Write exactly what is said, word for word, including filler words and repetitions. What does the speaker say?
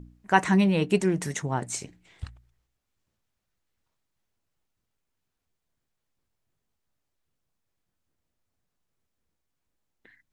그러니까 당연히 애기들도 좋아하지.